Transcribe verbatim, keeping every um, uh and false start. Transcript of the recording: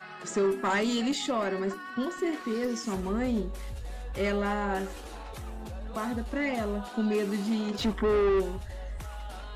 seu pai, ele chora, mas com certeza sua mãe, ela guarda pra ela, com medo de, tipo,